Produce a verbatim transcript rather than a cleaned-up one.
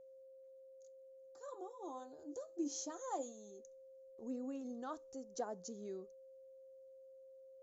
Come on, don't be shy. We will not judge you.